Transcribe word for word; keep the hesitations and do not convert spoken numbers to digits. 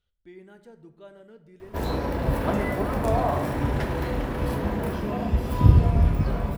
पेनाच्या दुकानानं दिलेलं